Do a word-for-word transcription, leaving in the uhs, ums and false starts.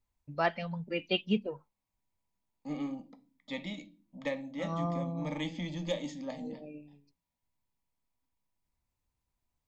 Debat yang mengkritik gitu. Mm-mm. Jadi dan dia oh. juga mereview juga istilahnya.